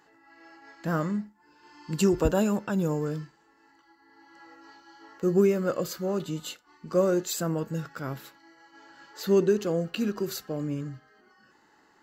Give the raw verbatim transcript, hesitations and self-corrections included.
Tam, gdzie upadają anioły. Próbujemy osłodzić gorycz samotnych kaw słodyczą kilku wspomnień.